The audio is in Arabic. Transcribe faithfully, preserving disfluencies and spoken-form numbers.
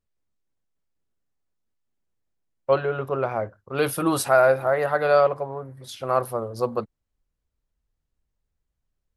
قول لي قول لي كل حاجه، قول لي الفلوس، ح- اي حاجه ليها علاقه بالفلوس عشان اعرف اظبط.